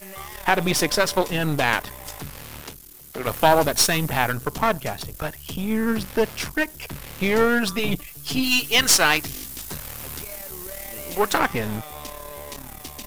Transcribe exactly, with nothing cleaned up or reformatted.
how to be successful in that. We're going to follow that same pattern for podcasting. But here's the trick. Here's the key insight. We're talking